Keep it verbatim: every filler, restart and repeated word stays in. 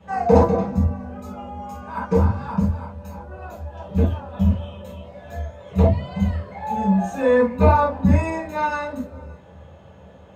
Sebab